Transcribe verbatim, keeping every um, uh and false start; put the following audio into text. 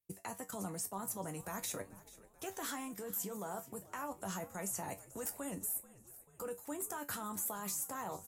with ethical and responsible manufacturing. Get the high-end goods you'll love without the high price tag with Quince. Go to quince.com slash style